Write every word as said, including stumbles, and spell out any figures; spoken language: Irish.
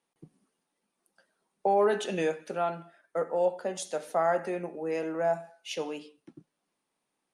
Óráid an Uachtaráin ar ócáid de fhardúin Gaelra Seoigh.